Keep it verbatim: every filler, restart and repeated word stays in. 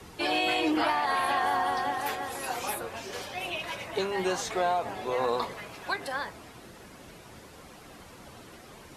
In the scrapbook. We're done.